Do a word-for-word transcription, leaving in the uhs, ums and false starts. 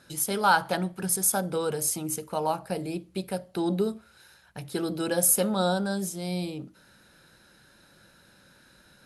de, sei lá, até no processador, assim, você coloca ali, pica tudo, aquilo dura semanas e